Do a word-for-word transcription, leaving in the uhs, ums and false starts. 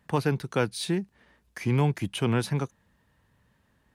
퍼센트까지 귀농 귀촌을 생각